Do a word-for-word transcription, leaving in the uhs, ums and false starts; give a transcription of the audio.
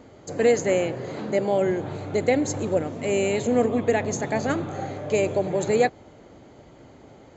Després de, de molt de temps i bueno, eh, és un orgull per a aquesta casa que, com vos deia,